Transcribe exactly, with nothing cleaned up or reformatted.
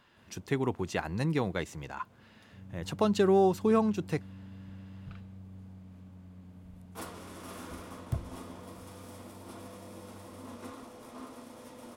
주택으로 보지 않는 경우가 있습니다. 첫 번째로 소형 주택